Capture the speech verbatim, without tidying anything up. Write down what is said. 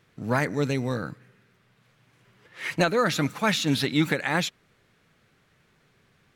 right where they were. Now, there are some questions that you could ask